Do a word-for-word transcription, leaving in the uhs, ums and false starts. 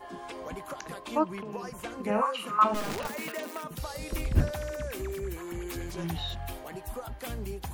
Окей, я очень мало.